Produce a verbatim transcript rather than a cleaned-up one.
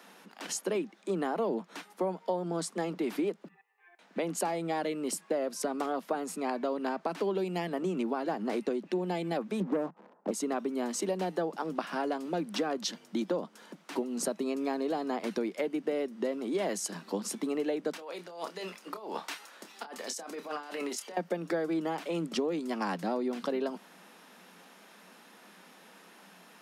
straight in a row from almost ninety feet. Mensahe nga rin ni Steph sa mga fans nga daw na patuloy na naniniwala na ito'y tunay na video, ay sinabi niya sila na daw ang bahalang mag-judge dito. Kung sa tingin nga nila na ito'y edited, then yes. Kung sa tingin nila ito to ito, then go. At sabi pa nga rin ni Stephen Curry na enjoy niya nga daw yung kanilang